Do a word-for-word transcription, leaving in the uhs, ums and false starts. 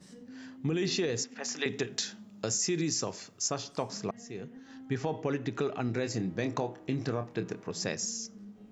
Malaysia has facilitated a series of such talks last year before political unrest in Bangkok interrupted the process.